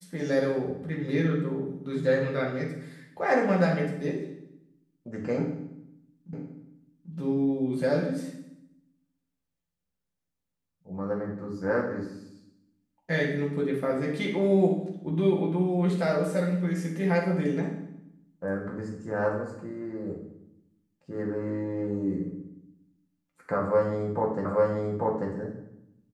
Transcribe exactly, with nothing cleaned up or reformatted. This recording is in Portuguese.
Ele era o primeiro do, dos dez mandamentos. Qual era o mandamento dele? De quem? Dos Elvis? O mandamento dos Elvis? É, ele não podia fazer. Que o, o do, o do Star Wars era não podia sentir raiva dele, né? Era por isso que tinha asas que, que ele ficava impotente, ficava impotente, né?